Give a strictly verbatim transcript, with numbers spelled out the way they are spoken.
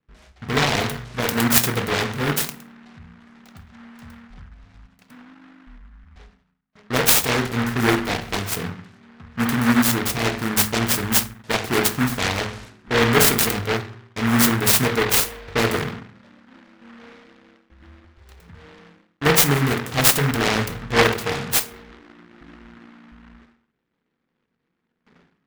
blob that leads to the blob hood. Let's start and create that function. You can use your TypeDeans functions like your P file, or in this example, I'm using the snippets plugin. Let's name it custom blob breadcrumbs.